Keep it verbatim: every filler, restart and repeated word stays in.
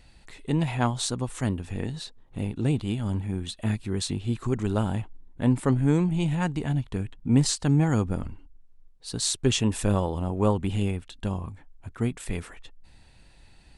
in the house of a friend of his, a lady on whose accuracy he could rely, and from whom he had the anecdote, Mister Marrowbone. Suspicion fell on a well-behaved dog, a great favorite.